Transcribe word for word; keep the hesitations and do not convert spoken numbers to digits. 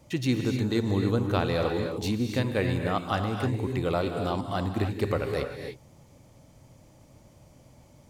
ജീവിതത്തിന്റെ മുഴുവൻ കാലയളവും ജീവിക്കാൻ കഴിയുന്ന അനേകം കുട്ടികളാൽ നാം അനുഗ്രഹിക്കപ്പെടട്ടെ.